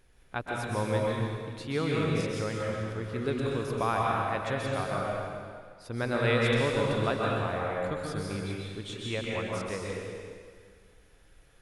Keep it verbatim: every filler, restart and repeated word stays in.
At this moment, Eteoneus joined him, for he lived close by and had just got up. So Menelaus told him to light the fire and cook some meat, which he at once did.